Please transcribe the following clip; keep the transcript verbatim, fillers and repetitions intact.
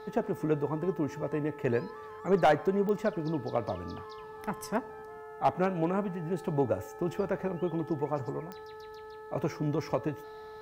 আচ্ছা, আপনি ফুলের দোকান থেকে তুলসী পাতা এনে খেলেন, আমি দায়িত্ব নিয়ে বলছি আপনি কোনো উপকার পাবেন না। আচ্ছা, আপনার মনে হবে যে জিনিসটা বোগাস, তুলসী পাতা খেলাম করে কোনো তো উপকার হলো না। অত সুন্দর সতেজ